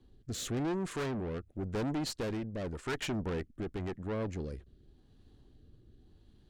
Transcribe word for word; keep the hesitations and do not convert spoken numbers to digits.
The swinging framework would then be steadied by the friction brake gripping it gradually.